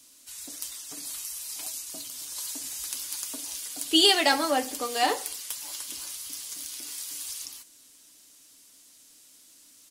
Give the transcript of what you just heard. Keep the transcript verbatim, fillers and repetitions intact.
தீய விடாம வறுத்துக்கோங்க.